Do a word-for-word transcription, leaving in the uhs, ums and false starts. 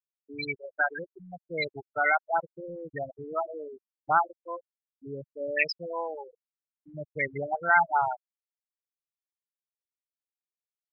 y tal vez tienes que buscar la parte de arriba del barco y después de eso como pelearla